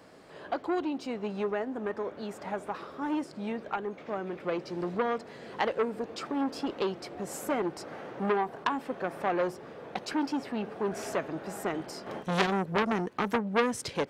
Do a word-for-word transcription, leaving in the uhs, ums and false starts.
According to the U N, the Middle East has the highest youth unemployment rate in the world at over twenty-eight percent. North Africa follows at twenty-three point seven percent. Young women are the worst hit